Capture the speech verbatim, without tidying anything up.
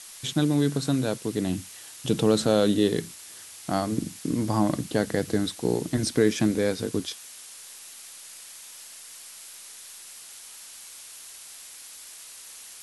National movie पसंद है आपको कि नहीं? जो थोड़ा सा ये आम, भाव क्या कहते हैं उसको, इंस्पिरेशन दे ऐसा कुछ।